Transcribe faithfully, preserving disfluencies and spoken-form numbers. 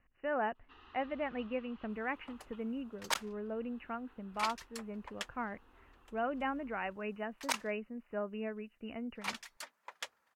Philip, evidently giving some directions to the Negroes who were loading trunks and boxes into a cart, rode down the driveway just as Grace and Sylvia reached the entrance.